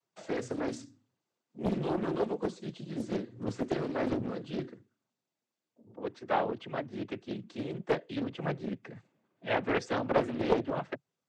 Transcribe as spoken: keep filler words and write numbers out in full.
festa, mas no nome eu não vou conseguir te dizer. Você tem mais alguma dica? Vou te dar a última dica aqui, quinta e última dica. É a versão brasileira de uma festa.